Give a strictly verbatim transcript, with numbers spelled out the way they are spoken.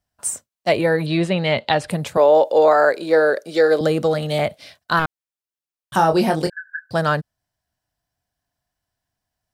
that you're using it as control, or you're you're labeling it. Um, uh, we had Lee on